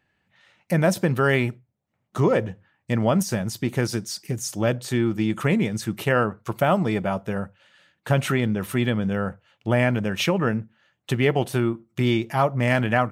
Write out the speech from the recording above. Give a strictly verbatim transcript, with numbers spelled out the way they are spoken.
And that's been very good in one sense, because it's it's led to the Ukrainians, who care profoundly about their country and their freedom and their land and their children, to be able to be outmanned and